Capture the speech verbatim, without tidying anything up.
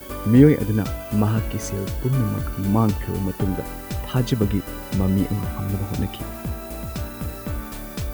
ꯃꯤꯑꯣꯏ ꯑꯗꯨꯅ ꯃꯍꯥꯛꯀꯤ ꯁꯦꯜ ꯄꯨꯝꯅꯃꯛ ꯃꯥꯡꯈ꯭ꯔꯕ ꯃꯇꯨꯡꯗ ꯊꯥꯖꯕꯒꯤ ꯃꯃꯤ ꯑꯃ ꯐꯪꯅꯕ ꯍꯣꯠꯅꯈꯤ꯫